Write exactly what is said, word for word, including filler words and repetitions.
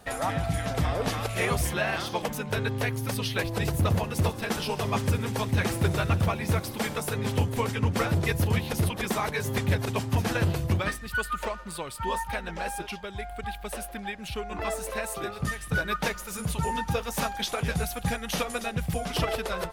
Eo Slash, warum sind deine Texte so schlecht? Nichts davon ist authentisch oder macht Sinn im Kontext. In deiner Quali sagst du mir, dass er nicht druckvoll genug rappt. Jetzt wo ich es zu dir sage, ist die Kette doch komplett. Du weißt nicht, was du fronten sollst, du hast keine Message. Überleg für dich, was ist im Leben schön und was ist hässlich. Deine Texte sind so uninteressant gestaltet, es wird keinen stören, wenn eine Vogelscheuche deinen